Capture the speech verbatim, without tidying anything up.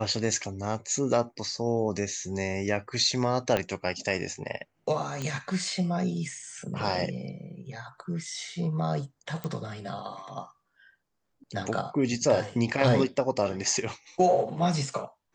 場所ですか？夏だとそうですね。屋久島あたりとか行きたいですね。わあ、屋久島いいっすはい。ね。屋久島行ったことないな。なんか、僕実ははい。にかいほはい。ど行ったことあるんですよ。おー、マジっすか？